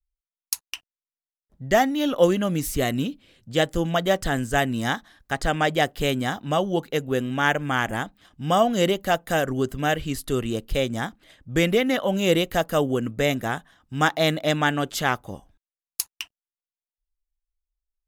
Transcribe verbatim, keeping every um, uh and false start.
Daniel Owino Misiani, jathum ma ja Tanzania kata ma ja Kenya mawuok e gweng' mar Mara, ma ong'ere kaka ruoth mar history e Kenya, bende ne ong'ere kaka wuon benga ma en ema nochako.